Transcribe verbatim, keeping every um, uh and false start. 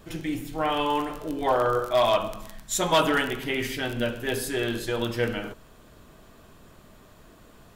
to be thrown or um, some other indication that this is illegitimate.